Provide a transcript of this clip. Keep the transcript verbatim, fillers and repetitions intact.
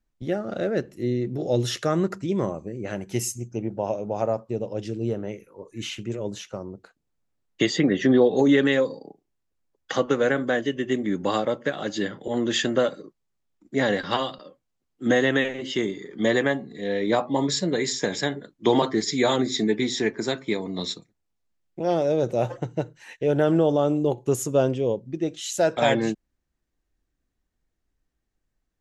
Ya evet, e, bu alışkanlık değil mi abi? Yani kesinlikle bir bah- baharatlı ya da acılı yeme o işi bir alışkanlık. Kesinlikle çünkü o, o yemeğe tadı veren bence dediğim gibi baharat ve acı. Onun dışında yani ha meleme şey melemen e, yapmamışsın da istersen domatesi yağın içinde bir süre kızart ya ondan sonra. Ha, evet abi. E, önemli olan noktası bence o. Bir de kişisel tercih. Aynen